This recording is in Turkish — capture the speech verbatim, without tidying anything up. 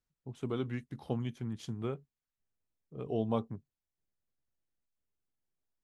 Yoksa böyle büyük bir komünitenin içinde e, olmak mı?